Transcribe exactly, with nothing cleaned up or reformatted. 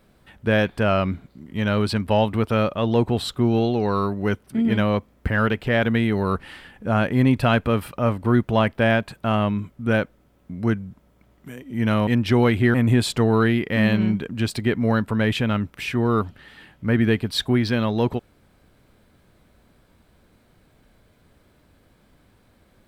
that, um, you know, is involved with a, a local school or with, mm-hmm. you know, a parent academy or uh, any type of, of group like that, um, that would, you know, enjoy hearing his story. And mm-hmm. just to get more information, I'm sure maybe they could squeeze in a local